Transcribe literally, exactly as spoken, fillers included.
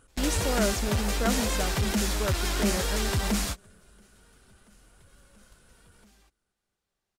These sorrows made him throw himself into his work with greater earnestness.